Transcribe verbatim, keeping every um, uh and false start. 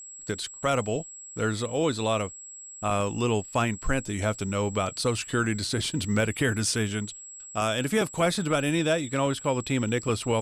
that's credible. There's always a lot of uh, little fine print that you have to know about Social Security decisions, Medicare decisions. Uh, and if you have questions about any of that, you can always call the team at Nicholas Wealth.